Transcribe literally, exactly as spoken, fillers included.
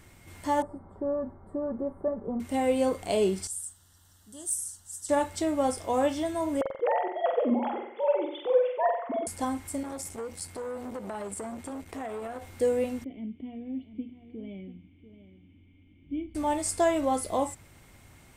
passed through two different imperial ages. This structure was originally Constantinos lived during the Byzantine period during the Emperor sixth reign. This monastery was of